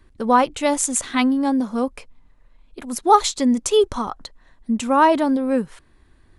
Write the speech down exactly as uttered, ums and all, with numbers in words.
The white dress is hanging on the hook. It was washed in the teapot and dried on the roof.